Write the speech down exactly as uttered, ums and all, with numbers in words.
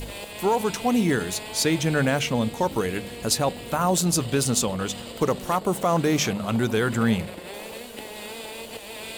For over twenty years, Sage International Incorporated has helped thousands of business owners put a proper foundation under their dream.